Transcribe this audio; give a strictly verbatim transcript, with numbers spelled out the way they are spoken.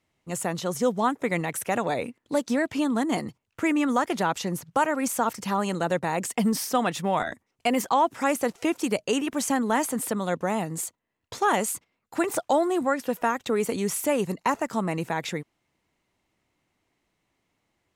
essentials you'll want for your next getaway, like European linen, premium luggage options, buttery soft Italian leather bags, and so much more. And is all priced at fifty to eighty percent less than similar brands. Plus, Quince only works with factories that use safe and ethical manufacturing.